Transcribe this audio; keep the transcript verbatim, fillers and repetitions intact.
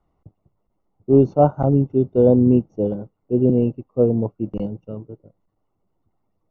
روزها همینجور دارن میگذرن بدون اینکه کار مفیدی انجام بدن.